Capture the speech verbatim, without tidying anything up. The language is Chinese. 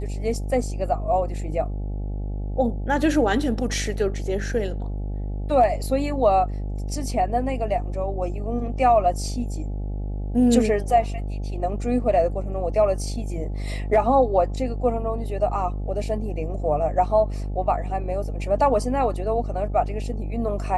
就直接再洗个澡，然后我就睡觉。哦，那就是完全不吃就直接睡了吗？对，所以我之前的那个两周我一共掉了七斤。嗯，就是在身体体能追回来的过程中我掉了七斤，然后我这个过程中就觉得啊，我的身体灵活了，然后我晚上还没有怎么吃饭，但我现在我觉得我可能是把这个身体运动开